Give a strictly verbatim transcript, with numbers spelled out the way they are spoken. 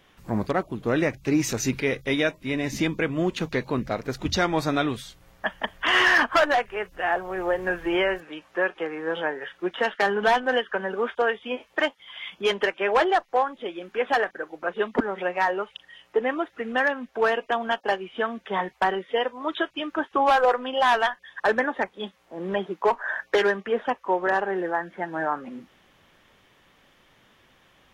promotora cultural y actriz, así que ella tiene siempre mucho que contar. Te escuchamos, Ana Luz. Hola, ¿qué tal? Muy buenos días, Víctor, queridos radioescuchas, saludándoles con el gusto de siempre. Y entre que huele a ponche y empieza la preocupación por los regalos, tenemos primero en puerta una tradición que al parecer mucho tiempo estuvo adormilada, al menos aquí en México, pero empieza a cobrar relevancia nuevamente.